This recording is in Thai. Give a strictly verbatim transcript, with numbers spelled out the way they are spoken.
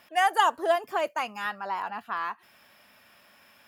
เนื่องจากเพื่อนเคยแต่งงานมาแล้วนะคะ